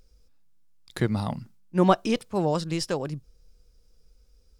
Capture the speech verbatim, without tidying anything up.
København. Nummer et på vores liste over de